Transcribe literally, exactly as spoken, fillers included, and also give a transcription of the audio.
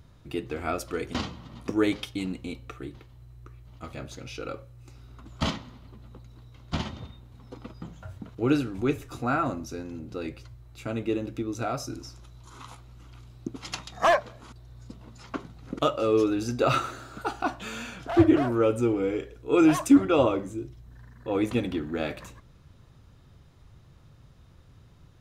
get their house breaking. Break in it. Break. Okay, I'm just gonna shut up. What is with clowns and like trying to get into people's houses? Uh oh, there's a dog. Freaking runs away. Oh, there's two dogs. Oh, he's gonna get wrecked.